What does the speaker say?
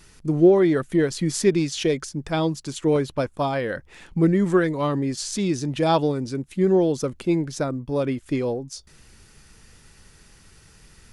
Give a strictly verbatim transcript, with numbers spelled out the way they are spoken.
The warrior fears whose cities shakes and towns destroys by fire, maneuvering armies, seas and javelins, and funerals of kings on bloody fields.